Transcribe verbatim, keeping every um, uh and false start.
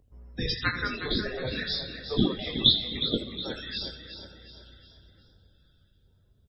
Destacan dos detalles, los sonidos y los brutales.